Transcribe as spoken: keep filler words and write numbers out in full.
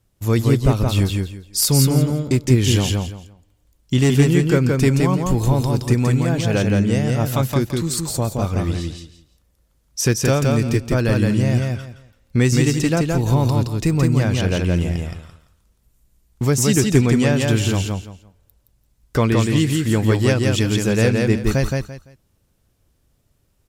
Voyé par Dieu, son nom était Jean. Il est venu comme témoin pour rendre témoignage à la lumière afin que tous croient par lui. Cet homme n'était pas la lumière, mais il était là pour rendre témoignage à la lumière. Voici le témoignage de Jean. Quand les Juifs lui envoyèrent de Jérusalem des prêtres